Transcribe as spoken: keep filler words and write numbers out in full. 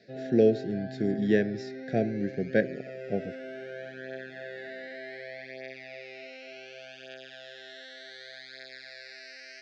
flows into E Ms come with a bag of